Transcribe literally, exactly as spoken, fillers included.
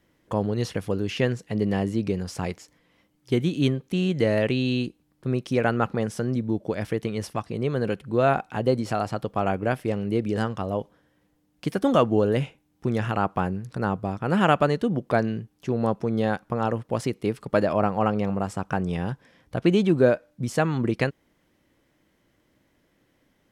communist revolutions, and the Nazi genocides. Jadi inti dari pemikiran Mark Manson di buku Everything is Fuck ini menurut gue ada di salah satu paragraf yang dia bilang kalau kita tuh gak boleh punya harapan. Kenapa? Karena harapan itu bukan cuma punya pengaruh positif kepada orang-orang yang merasakannya, tapi dia juga bisa memberikan